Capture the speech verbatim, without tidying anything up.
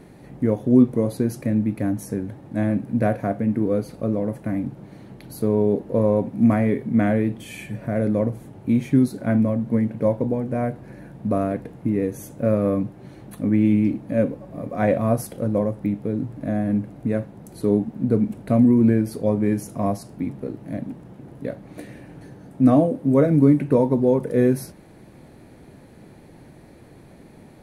your whole process can be cancelled, and that happened to us a lot of time. So uh, my marriage had a lot of issues. I'm not going to talk about that, but yes, uh, we uh, I asked a lot of people, and yeah, so the thumb rule is always ask people. And yeah, now what I'm going to talk about is